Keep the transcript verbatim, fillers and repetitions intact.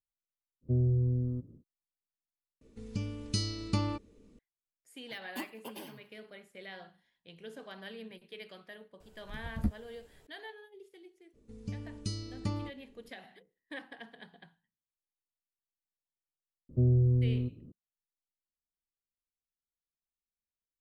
Sí, la verdad que sí, yo me quedo por ese lado. Incluso cuando alguien me quiere contar un poquito más o algo, yo, no, no, no, listo, listo, ya está, no te quiero ni escuchar. Sí,